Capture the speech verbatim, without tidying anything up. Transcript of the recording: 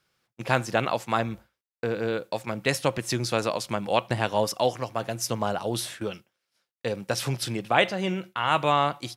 und kann sie dann auf meinem, äh, auf meinem Desktop beziehungsweise aus meinem Ordner heraus auch nochmal ganz normal ausführen. Ähm, das funktioniert weiterhin, aber ich